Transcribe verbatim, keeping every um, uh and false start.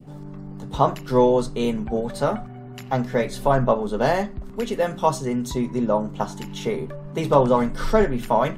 The pump draws in water and creates fine bubbles of air, which it then passes into the long plastic tube. These bubbles are incredibly fine